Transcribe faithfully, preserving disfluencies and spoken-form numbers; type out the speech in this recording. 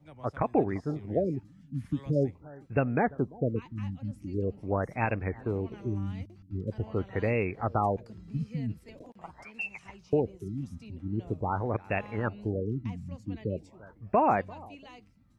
A couple reasons. One, because the message summit with what Adam has showed in the episode today about force, you need to dial up that amp to a but